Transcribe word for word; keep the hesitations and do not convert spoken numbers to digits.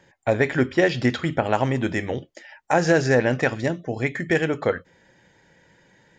Avec le piège détruit par l'armée de démons, Azazel intervient pour récupérer le colt.